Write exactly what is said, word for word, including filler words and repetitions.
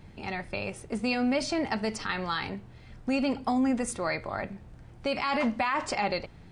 interface is the omission of the timeline, leaving only the storyboard. They've added batch editing,